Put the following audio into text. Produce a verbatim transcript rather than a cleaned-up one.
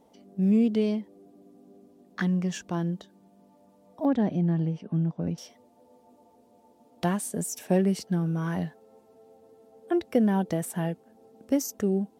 müde, angespannt oder innerlich unruhig. Das ist völlig normal und genau deshalb bist du